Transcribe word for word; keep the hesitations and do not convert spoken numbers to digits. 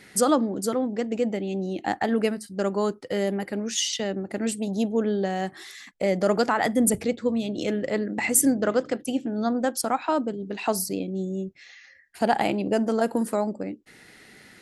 اتظلموا اتظلموا بجد جدا يعني. قالوا جامد في الدرجات، آه، ما كانوش ما كانوش بيجيبوا ال- آه، درجات على قد مذاكرتهم يعني. ال- ال- بحس ان الدرجات كانت بتيجي في النظام ده بصراحة بال- بالحظ يعني. فلا يعني بجد الله يكون في عونكم يعني.